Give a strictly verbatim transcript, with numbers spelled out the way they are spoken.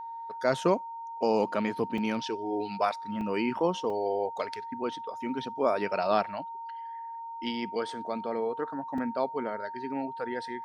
caso o cambies de opinión según vas teniendo hijos o cualquier tipo de situación que se pueda llegar a dar, ¿no? Y pues en cuanto a lo otro que hemos comentado, pues la verdad que sí que me gustaría seguir